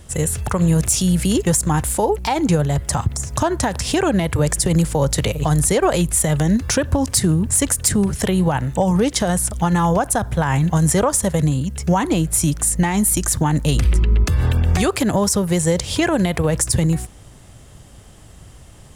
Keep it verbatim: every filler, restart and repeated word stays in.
from your T V, your smartphone, and your laptops. Contact Hero Networks twenty-four today on zero eight seven, two two two, six two three one or reach us on our WhatsApp line on zero seven eight, one eight six, nine six one eight. You can also visit Hero Networks twenty-four